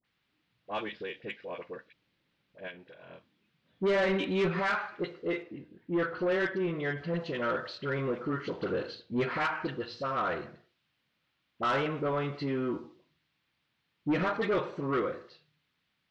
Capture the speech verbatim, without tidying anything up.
obviously it takes a lot of work. And uh, yeah, you have it, it, your clarity and your intention are extremely crucial to this. You have to decide, I am going to, you have to go through it.